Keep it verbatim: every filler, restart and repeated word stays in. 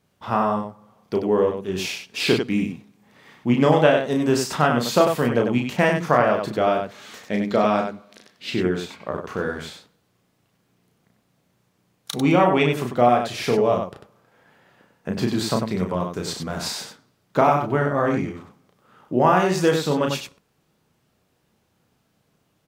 how the world is should be. We know that in this time of suffering that we can cry out to God, and God hears our prayers. We are waiting for God to show up and to do something about this mess. God, where are you? Why is there so much